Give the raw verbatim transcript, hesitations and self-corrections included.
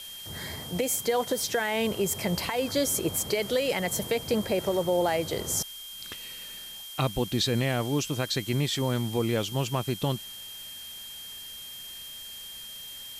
This Delta strain is contagious, it's deadly and it's affecting people of all ages. Από τις εννέα Αυγούστου θα ξεκινήσει ο εμβολιασμός μαθητών